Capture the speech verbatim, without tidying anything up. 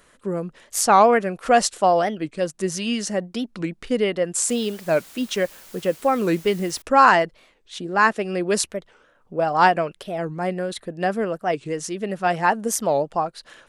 bridegroom, soured and crestfallen because disease had deeply pitted and seamed that feature which had formerly been his pride, she laughingly whispered, "Well, I don't care. My nose could never look like his, even if I had the smallpox.